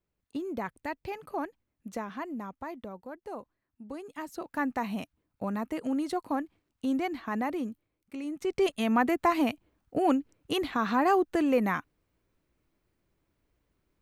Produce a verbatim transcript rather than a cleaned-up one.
ᱤᱧ ᱰᱟᱠᱛᱟᱨ ᱴᱷᱮᱱ ᱠᱷᱚᱱ ᱡᱟᱦᱟᱱ ᱱᱟᱯᱟᱭ ᱰᱚᱜᱚᱨ ᱫᱚ ᱵᱟᱹᱧ ᱟᱥᱚᱜ ᱠᱟᱱ ᱛᱟᱦᱮᱸ, ᱚᱱᱟᱛᱮ ᱩᱱᱤ ᱡᱚᱠᱷᱚᱱ ᱤᱧᱨᱮᱱ ᱦᱟᱱᱦᱟᱨᱤᱧ ᱠᱞᱤᱱ ᱪᱤᱴ ᱮ ᱮᱢᱟᱫᱮ ᱛᱟᱦᱮᱸ ᱩᱱ ᱤᱧ ᱦᱟᱦᱟᱲᱟ ᱩᱛᱟᱹᱨ ᱞᱮᱱᱟ ᱾